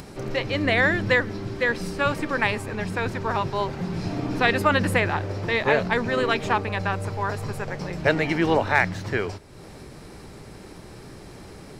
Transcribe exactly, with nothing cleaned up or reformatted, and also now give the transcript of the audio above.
In there, they're they're so super nice and they're so super helpful. So I just wanted to say that. They, yeah. I, I really like shopping at that Sephora specifically. And they give you little hacks too.